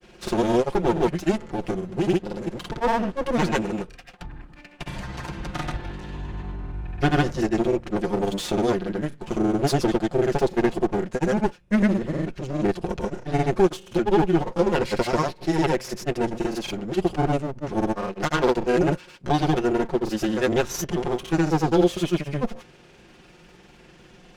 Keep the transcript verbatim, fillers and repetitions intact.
Solo come obiettivo poter L'analyse des données de l'environnement sonore et de la lutte contre le risque sur des compétences métropolitaines, une métropole, les postes de produire un à la charge qui est accessibilité sur le micro-rendez-vous journal à l'antenne. Bonjour madame la conseillère, merci pour votre présence dans ce studio.